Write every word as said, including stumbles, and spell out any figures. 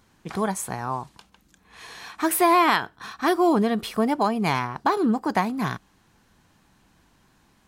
돌았어요. 학생, 아이고 오늘은 피곤해 보이네. 밥은 먹고 다니나?